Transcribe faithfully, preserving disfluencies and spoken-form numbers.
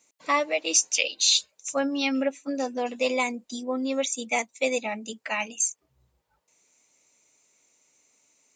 Albert Streich fue miembro fundador de la antigua Universidad Federal de Gales.